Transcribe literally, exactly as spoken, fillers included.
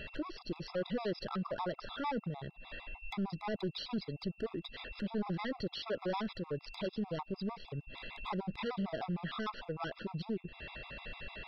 Frosty sold hers to Uncle Alex Hardman, and was badly cheated to boot, for he relented shortly afterwards, taking the apples with him, having paid her only half the rightful due.